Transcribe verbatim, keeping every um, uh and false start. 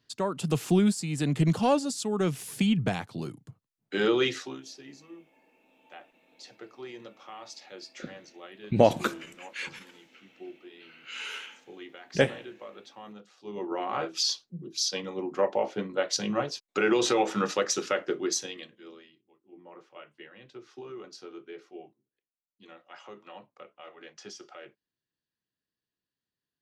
start to the flu season can cause a sort of feedback loop. Early flu season, that typically in the past has translated Mock. to not as many people being fully vaccinated by the time that flu arrives. We've seen a little drop-off in vaccine rates, but it also often reflects the fact that we're seeing an early or modified variant of flu, and so that therefore, you know, I hope not, but I would anticipate